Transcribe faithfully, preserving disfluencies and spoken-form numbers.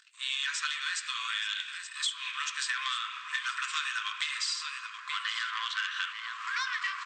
Y ha salido esto, el, es un blues que se llama La Plaza de Lavapiés. Con ella vamos a dejar.